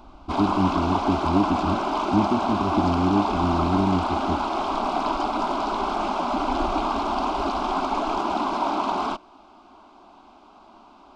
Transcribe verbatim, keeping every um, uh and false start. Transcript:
Poder controlar con caótica, muchos patrocinadores regalaron nuestros podcasts.